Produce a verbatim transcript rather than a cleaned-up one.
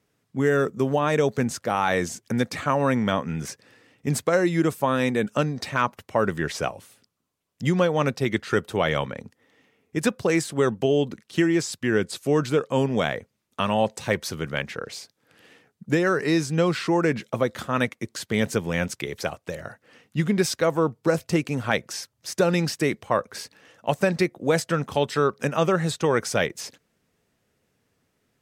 where the wide-open skies and the towering mountains inspire you to find an untapped part of yourself. You might want to take a trip to Wyoming. It's a place where bold, curious spirits forge their own way on all types of adventures. There is no shortage of iconic, expansive landscapes out there. You can discover breathtaking hikes, stunning state parks, authentic Western culture, and other historic sites.